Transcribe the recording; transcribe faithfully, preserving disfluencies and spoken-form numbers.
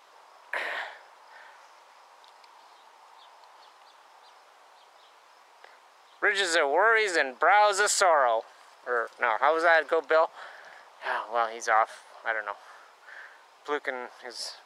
Ridges of worries and brows of sorrow. Or, no, how was that go, Bill? Oh, well, he's off. I don't know. Fluking his